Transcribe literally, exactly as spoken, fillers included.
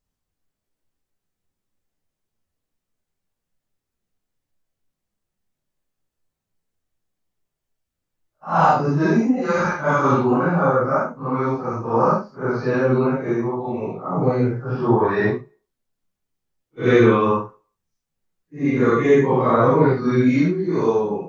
Ah, pues yo diría algunas, la verdad, no me gustan todas, pero sí hay algunas que digo como, ah, bueno, esto estuvo bien, pero sí, creo que comparado con Estudio Ghibli o